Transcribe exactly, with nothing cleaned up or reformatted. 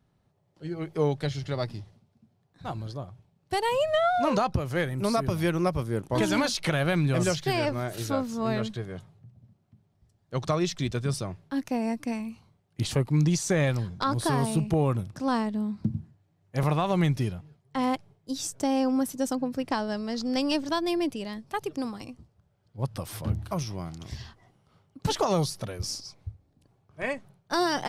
Ou queres que eu escreva aqui? Não, mas dá. Espera aí, não. Não dá para ver, é impossível. Não dá para ver, não dá para ver. Quer dizer, mas escreve, é melhor. É melhor escrever, escreve, não é? Por Exato, favor. É melhor escrever. É o que está ali escrito, atenção. Ok, ok. Isto foi como disseram, okay. Vou supor. Claro. É verdade ou mentira? Uh, isto é uma situação complicada, mas nem é verdade nem é mentira. Está tipo no meio. What the fuck? Oh, Joana. Mas qual é o stress? É? Ah,